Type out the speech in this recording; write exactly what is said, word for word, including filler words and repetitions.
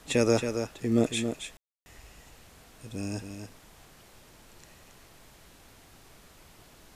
each other too much. But, uh,